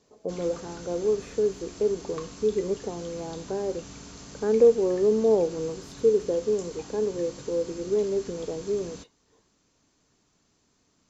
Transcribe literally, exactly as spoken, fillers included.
omu ruhanga rw'orushozi Elgon haihi n'etauni ya Mbale kandi obururuma obu nibusikiriza baingi kandi bwetoreirwe n'ebimera bingi.